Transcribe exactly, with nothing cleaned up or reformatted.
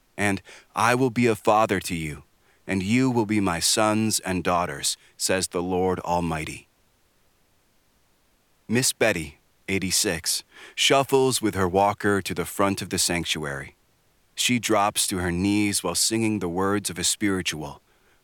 And I will be a father to you, and you will be my sons and daughters, says the Lord Almighty. Miss Betty, eighty-six, shuffles with her walker to the front of the sanctuary. She drops to her knees while singing the words of a spiritual,